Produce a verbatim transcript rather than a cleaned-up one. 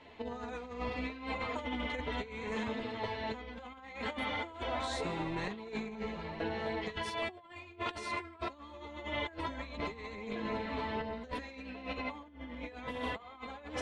So many, it's quite a struggle every day, living on your father's